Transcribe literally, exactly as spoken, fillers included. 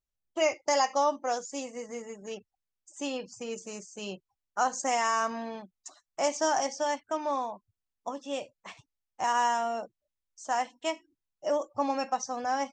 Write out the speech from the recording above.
Te, te la compro, sí, sí, sí, sí, sí. Sí, sí, sí, sí. O sea, mm, eso, eso es como, oye, ah, ¿sabes qué? Eh, Como me pasó una vez